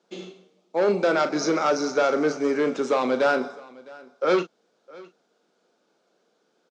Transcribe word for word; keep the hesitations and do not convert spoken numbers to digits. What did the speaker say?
on dənə bizim əzizlərimiz Nuri İntizamidən öz